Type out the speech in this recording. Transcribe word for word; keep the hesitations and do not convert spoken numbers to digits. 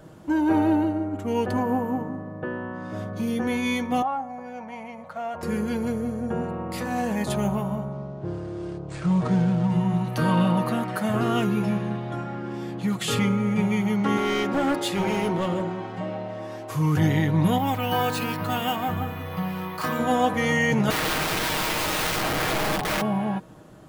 으로도 이미 마음이 가득해져 조금 더 가까이 욕심이 나지만 우리 멀어질까 겁이 나